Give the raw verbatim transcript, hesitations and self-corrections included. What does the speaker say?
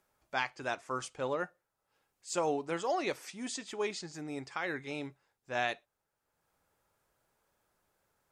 back to that first pillar. So there's only a few situations in the entire game that